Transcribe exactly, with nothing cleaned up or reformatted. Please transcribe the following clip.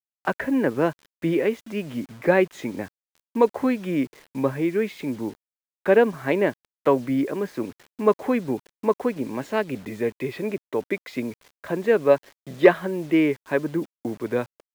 ꯑꯈꯟꯅꯕ P H ꯗꯤ.ꯒꯤ ꯒꯥꯏꯗꯁꯤꯡꯅ ꯃꯈꯣꯏꯒꯤ ꯃꯍꯩꯔꯣꯏꯁꯤꯡꯕꯨ ꯀꯔꯝ ꯍꯥꯏꯅ ꯇꯧꯕꯤ ꯑꯃꯁꯨꯡ ꯃꯈꯣꯏꯕꯨ ꯃꯈꯣꯏꯒꯤ ꯃꯁꯥꯒꯤ ꯗꯤꯖꯔꯇꯦꯁꯟꯒꯤ ꯇꯣꯄꯤꯛꯁꯤꯡ ꯈꯟꯖꯕ ꯌꯥꯍꯟꯗꯦ ꯍꯥꯏꯕꯗꯨ ꯎꯕꯗ